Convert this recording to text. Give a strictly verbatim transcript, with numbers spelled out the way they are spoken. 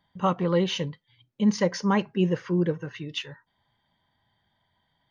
population, insects might be the food of the future.